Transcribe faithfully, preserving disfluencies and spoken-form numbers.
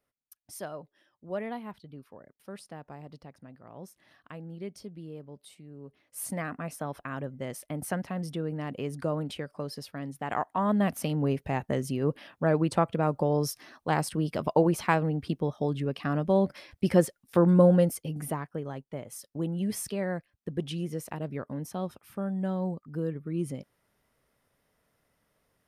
So what did I have to do for it? First step, I had to text my girls. I needed to be able to snap myself out of this. And sometimes doing that is going to your closest friends that are on that same wave path as you, right? We talked about goals last week of always having people hold you accountable, because for moments exactly like this, when you scare the bejesus out of your own self for no good reason,